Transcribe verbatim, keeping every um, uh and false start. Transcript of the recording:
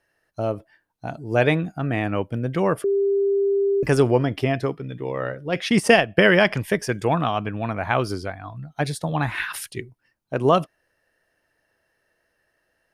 of uh, letting a man open the door for because a woman can't open the door. Like she said, Barry, I can fix a doorknob in one of the houses I own. I just don't want to have to. I'd love